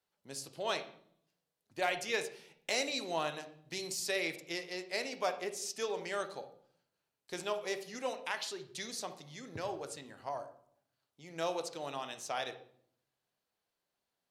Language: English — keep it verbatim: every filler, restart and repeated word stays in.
Miss the point. The idea is anyone being saved, it, it, anybody, it's still a miracle. Because no, if you don't actually do something, you know what's in your heart. You know what's going on inside it.